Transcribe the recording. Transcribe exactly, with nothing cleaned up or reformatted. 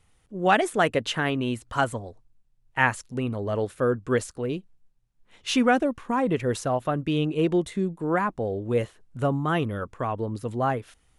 "What is like a Chinese puzzle?" asked Lena Luddleford briskly. She rather prided herself on being able to grapple with the minor problems of life.